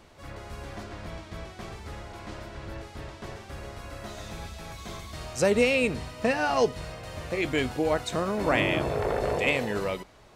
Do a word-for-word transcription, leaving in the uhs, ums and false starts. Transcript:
Zidane, help! Hey, big boy, turn around. Damn, you're ugly.